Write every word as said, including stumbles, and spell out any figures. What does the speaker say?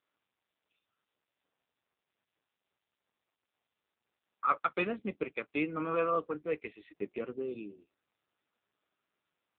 A- apenas me percaté, no me había dado cuenta de que si se te pierde el,